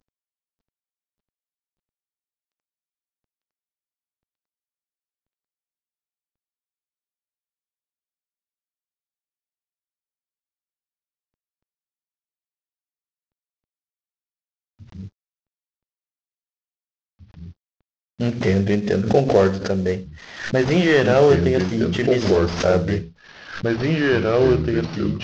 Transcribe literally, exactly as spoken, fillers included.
Entendo, entendo, concordo também. Mas em geral eu tenho a Entendo, seguinte entendo, visão, concordo sabe? também. Mas em geral eu tenho a seguinte